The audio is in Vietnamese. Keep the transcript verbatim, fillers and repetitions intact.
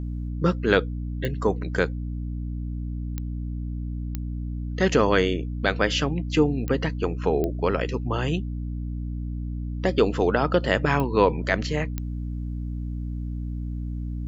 bất lực đến cùng cực. Thế rồi bạn phải sống chung với tác dụng phụ của loại thuốc mới. Tác dụng phụ đó có thể bao gồm cảm giác